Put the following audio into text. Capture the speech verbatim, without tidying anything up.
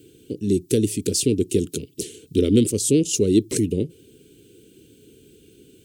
les qualifications de quelqu'un. De la même façon, soyez prudents.